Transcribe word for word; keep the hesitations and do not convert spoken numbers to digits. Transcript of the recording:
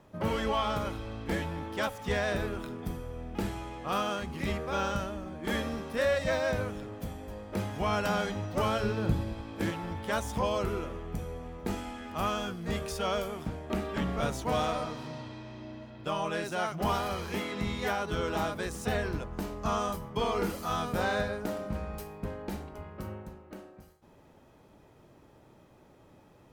Bouilloire, une cafetière, un grille-pain, une théière. Voilà une poêle, une casserole, un mixeur, une passoire. Dans les armoires, il y a de la vaisselle, un bol, un verre.